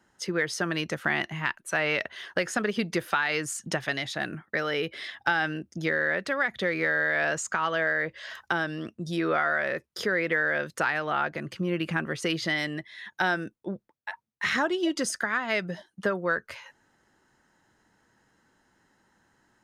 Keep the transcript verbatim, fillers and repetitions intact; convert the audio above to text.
She wears so many different hats. I like somebody who defies definition, really. Um, you're a director, you're a scholar, um, you are a curator of dialogue and community conversation. Um, how do you describe the work